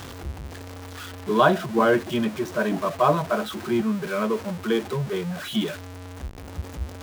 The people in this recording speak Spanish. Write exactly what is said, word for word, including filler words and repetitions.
LifeWire tiene que estar empapada para sufrir un drenado completo de energía.